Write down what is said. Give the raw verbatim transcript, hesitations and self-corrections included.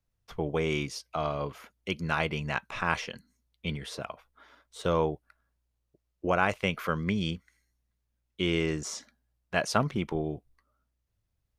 multiple ways of igniting that passion in yourself. So, what I think for me is that some people